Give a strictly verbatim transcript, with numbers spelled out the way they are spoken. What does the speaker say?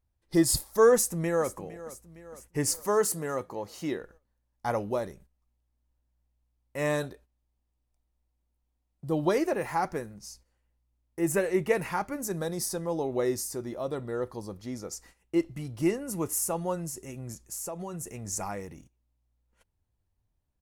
His first miracle, his first miracle here at a wedding. And the way that it happens is that it, again, happens in many similar ways to the other miracles of Jesus. It begins with someone's someone's anxiety.